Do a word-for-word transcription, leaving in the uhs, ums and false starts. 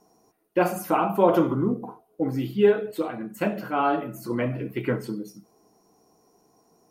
Das ist Verantwortung genug, um sie hier zu einem zentralen Instrument entwickeln zu müssen.